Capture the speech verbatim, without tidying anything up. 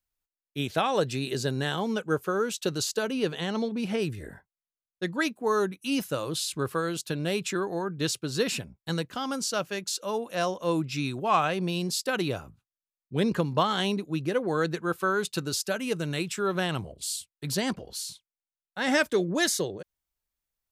Ethology is a noun that refers to the study of animal behavior. The Greek word ethos refers to nature or disposition, and the common suffix ology means study of. When combined, we get a word that refers to the study of the nature of animals. Examples: I have to whistle